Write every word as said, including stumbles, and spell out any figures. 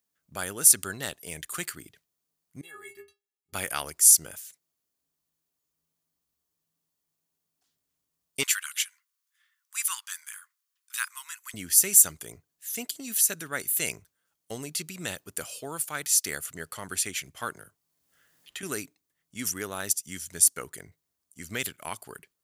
by Alyssa Burnett and Quick Read. Narrated by Alex Smith. Introduction. We've all been there. That moment when you say something, thinking you've said the right thing, only to be met with the horrified stare from your conversation partner. Too late, you've realized you've misspoken. You've made it awkward.